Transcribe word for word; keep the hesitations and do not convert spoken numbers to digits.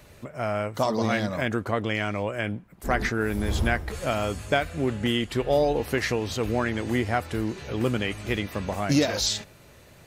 Uh, Cogliano. Andrew Cogliano and fracture in his neck. Uh, that would be to all officials a warning that we have to eliminate hitting from behind. Yes. So